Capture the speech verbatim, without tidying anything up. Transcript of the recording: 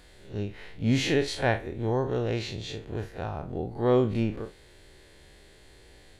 you should expect that your relationship with God will grow deeper.